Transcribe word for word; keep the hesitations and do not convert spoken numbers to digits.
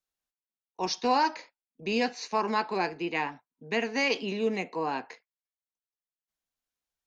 Hostoak bihotz formakoak dira, berde ilunekoak.